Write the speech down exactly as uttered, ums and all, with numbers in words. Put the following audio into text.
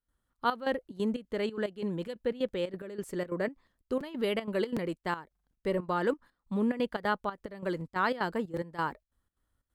அவர் இந்தித் திரையுலகின் மிகப்பெரிய பெயர்களில் சிலருடன் துணை வேடங்களில் நடித்தார், பெரும்பாலும் முன்னணி கதாபாத்திரங்களின் தாயாக இருந்தார்.